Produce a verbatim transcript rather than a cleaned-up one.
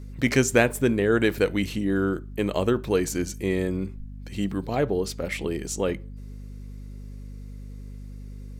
because that's the narrative that we hear in other places in the Hebrew Bible, especially. It's like